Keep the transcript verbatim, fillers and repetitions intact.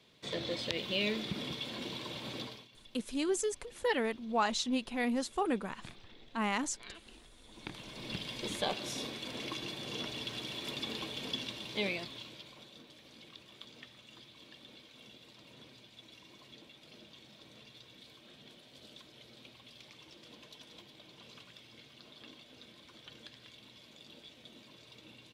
Set this right here. If he was his Confederate, why should he carry his phonograph? I asked. This sucks. There we go.